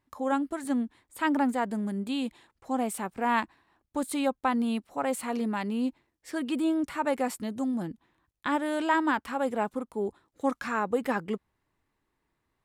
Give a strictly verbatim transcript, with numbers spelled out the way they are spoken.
खौरांफोरजों सांग्रां जादोंमोन दि फरायसाफ्रा पचैयप्पानि फरायसालिमानि सोरगिदिं थाबायगासिनो दंमोन आरो लामा थाबायग्राफोरखौ हरखाबै गाग्लोबदोंमोन।